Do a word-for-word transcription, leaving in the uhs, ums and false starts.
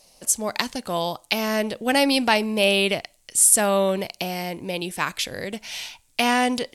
it's more ethical. And what I mean by made, sewn, and manufactured. And